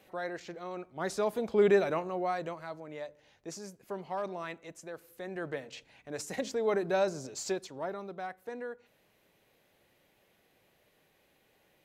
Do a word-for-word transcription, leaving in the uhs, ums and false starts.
riders should own, myself included. I don't know why I don't have one yet. This is from Hardline. It's their fender bench. And essentially what it does is it sits right on the back fender.